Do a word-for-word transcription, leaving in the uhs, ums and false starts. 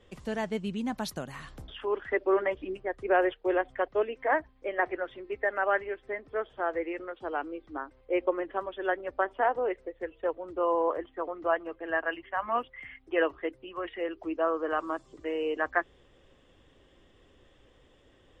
Directora de Divina Pastora. Surge por una iniciativa de escuelas católicas en la que nos invitan a varios centros a adherirnos a la misma. Eh, comenzamos el año pasado, este es el segundo el segundo año que la realizamos y el objetivo es el cuidado de la, de la casa